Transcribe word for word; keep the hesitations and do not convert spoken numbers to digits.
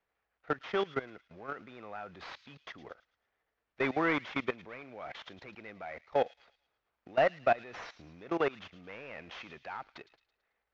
Her children weren't being allowed to speak to her. They worried she'd been brainwashed and taken in by a cult, led by this middle-aged man she'd adopted.